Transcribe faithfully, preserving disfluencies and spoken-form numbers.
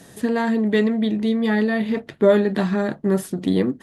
Mesela hani benim bildiğim yerler hep böyle daha nasıl diyeyim